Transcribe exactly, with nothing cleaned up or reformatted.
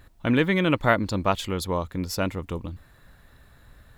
I'm living in an apartment on Bachelor's Walk in the centre of Dublin.